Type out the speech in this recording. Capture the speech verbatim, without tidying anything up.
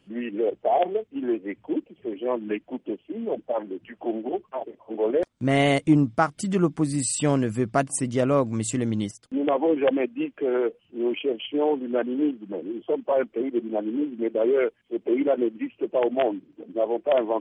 lui leur parle, il les écoute, ces gens l'écoutent aussi, on parle du Congo, des Congolais. Mais une partie de l'opposition ne veut pas de ces dialogues, monsieur le ministre. Nous n'avons jamais dit que nous cherchions l'unanimisme. Nous ne sommes pas un pays de l'unanimisme, mais d'ailleurs, ce pays-là n'existe pas au monde. Nous n'avons pas inventé